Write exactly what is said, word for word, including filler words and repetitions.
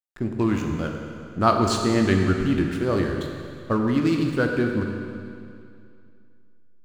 Conclusion that, notwithstanding repeated failures, a really effective